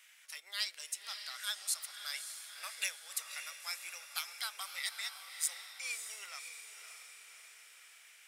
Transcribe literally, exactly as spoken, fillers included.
thấy ngay đấy chính là cả hai mẫu sản phẩm này nó đều hỗ trợ khả năng quay video tám K ba mươi F P S giống y như là